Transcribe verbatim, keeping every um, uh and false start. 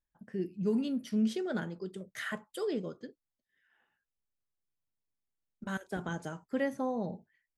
그 용인 중심은 아니고 좀 가 쪽이거든? 맞아, 맞아. 그래서